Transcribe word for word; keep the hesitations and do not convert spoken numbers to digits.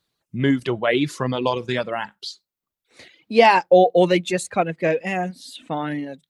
moved away from a lot of the other apps. Yeah, or or they just kind of go, yeah, it's fine.